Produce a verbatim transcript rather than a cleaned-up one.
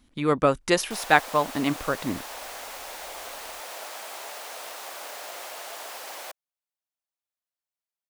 You are both disrespectful and impertinent.